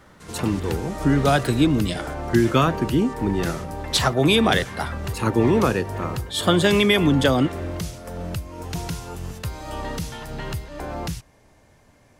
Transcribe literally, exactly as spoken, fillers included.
천도. 불과 득이 무냐. 불과 득이 무냐. 자공이 말했다. 자공이 말했다. 선생님의 문장은